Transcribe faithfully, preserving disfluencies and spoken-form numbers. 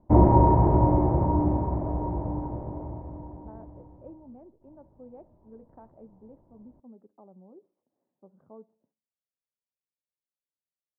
Maar één moment in dat project wil ik graag even belichten, want die vond ik het allermooist. Dat was een groot